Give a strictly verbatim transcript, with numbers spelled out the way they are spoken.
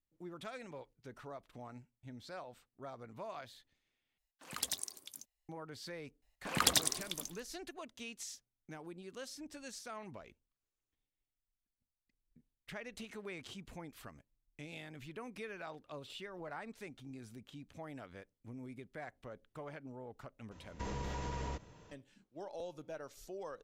we were talking about the corrupt one himself, Robin Vos. More to say, cut number ten, but listen to what Gaetz, now when you listen to this soundbite, try to take away a key point from it. And if you don't get it, I'll, I'll share what I'm thinking is the key point of it when we get back. But go ahead and roll cut number ten. And we're all the better for